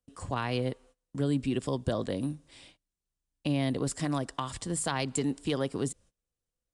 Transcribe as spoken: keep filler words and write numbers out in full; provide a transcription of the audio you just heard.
quiet, really beautiful building. And it was kind of like off to the side, didn't feel like it was